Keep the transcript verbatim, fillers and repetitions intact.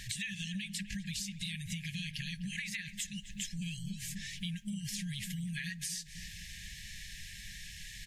To do that, I need to probably sit down and think of, okay, what is our top twelve in all three formats?